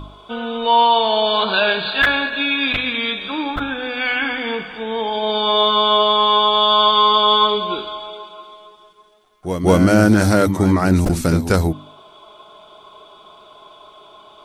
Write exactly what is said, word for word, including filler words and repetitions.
الله شديد العقاب. وما نهاكم عنه فانتهوا